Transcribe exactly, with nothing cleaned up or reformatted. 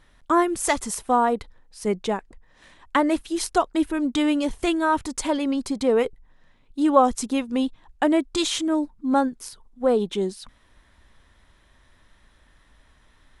"I'm satisfied," said Jack, "and if you stop me from doing a thing after telling me to do it, you are to give me an additional month's wages."